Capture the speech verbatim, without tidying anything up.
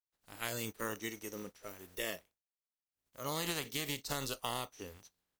I highly encourage you to give them a try today. Not only do they give you tons of options,